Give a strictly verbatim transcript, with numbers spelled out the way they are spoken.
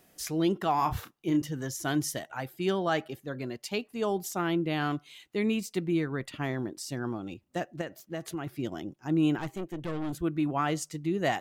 slink off into the sunset. I feel like if they're going to take the old sign down, there needs to be a retirement ceremony. That that's that's my feeling. I mean, I think the Dolans would be wise to do that.